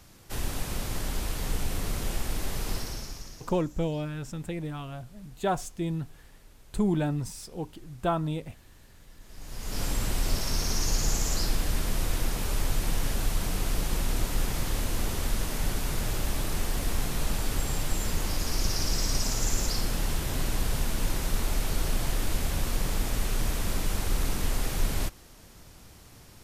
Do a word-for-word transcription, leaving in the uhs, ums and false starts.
Koll på eh, sen tidigare. Justin Tolens och Danny